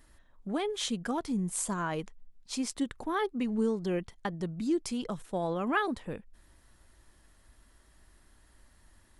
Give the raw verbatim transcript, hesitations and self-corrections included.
When she got inside, she stood quite bewildered at the beauty of all around her.